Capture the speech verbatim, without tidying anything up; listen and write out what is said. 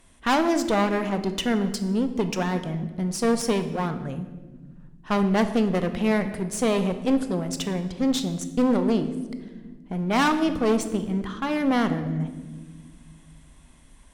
How his daughter had determined to meet the dragon and so save Wantley. How nothing that a parent could say had influenced her intentions in the least, and now he placed the entire matter in the